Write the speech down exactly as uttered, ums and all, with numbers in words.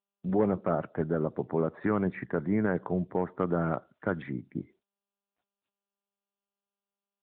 Buona parte della popolazione cittadina è composta da tagiki.